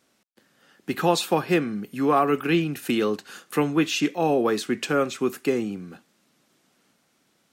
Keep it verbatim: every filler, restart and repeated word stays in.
Because for him you are a green field from which he always returns with game.